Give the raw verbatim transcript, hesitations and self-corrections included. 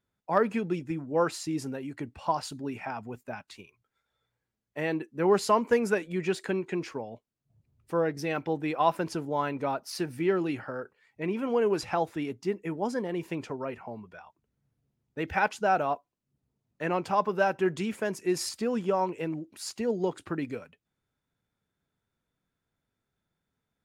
arguably the worst season that you could possibly have with that team. And there were some things that you just couldn't control. For example, the offensive line got severely hurt. And even when it was healthy, it didn't, it wasn't anything to write home about. They patched that up. And on top of that, their defense is still young and still looks pretty good.